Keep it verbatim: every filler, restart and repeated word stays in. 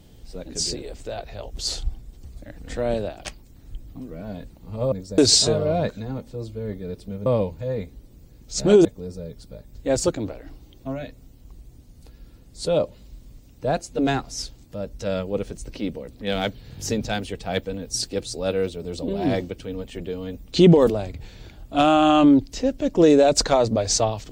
So that could Let's see if that helps. There, try that. All right. Oh, exactly. So, all right. Now it feels very good. It's moving. Oh, hey. Smooth. Exactly as I expect. Yeah, it's looking better. All right. So, that's the mouse. But uh, what if it's the keyboard? You know, I've seen times you're typing, it skips letters, or there's a mm. lag between what you're doing. Keyboard lag. Um, typically, that's caused by software.